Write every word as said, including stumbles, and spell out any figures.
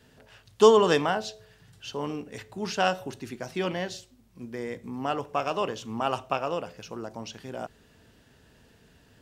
Todo lo demás son excusas, justificaciones de malos pagadores, malas pagadoras, que son la consejera